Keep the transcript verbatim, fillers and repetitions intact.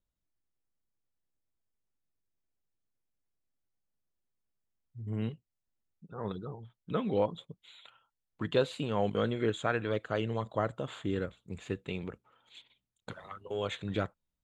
Uhum. Não, legal. Não gosto. Porque assim, ó, o meu aniversário ele vai cair numa quarta-feira, em setembro. Cara, no- acho que no dia